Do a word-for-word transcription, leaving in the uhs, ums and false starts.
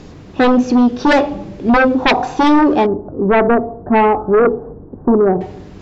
Heng Swee Keat, Lim Hock Siew, and Robet Carr Woods Senior